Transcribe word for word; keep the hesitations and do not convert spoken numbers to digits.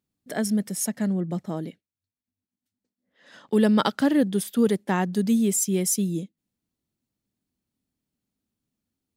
أزمة السكن والبطالة. ولما أقر الدستور التعددية السياسية